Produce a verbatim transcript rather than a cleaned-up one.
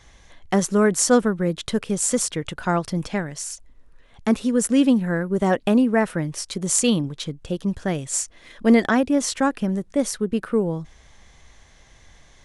as Lord Silverbridge took his sister to Carlton Terrace, and he was leaving her without any reference to the scene which had taken place, when an idea struck him that this would be cruel.